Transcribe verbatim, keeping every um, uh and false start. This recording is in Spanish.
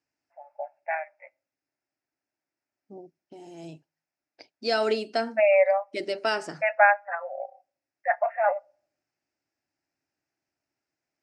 son constantes. Ok. ¿Y ahorita Pero, qué te pasa? ¿qué pasa? O, o sea,